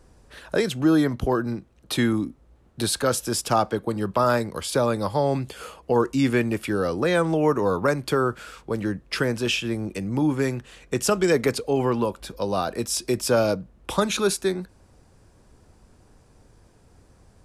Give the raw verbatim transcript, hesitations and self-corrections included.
I think it's really important to discuss this topic when you're buying or selling a home, or even if you're a landlord or a renter, when you're transitioning and moving. It's something that gets overlooked a lot. It's it's a punch listing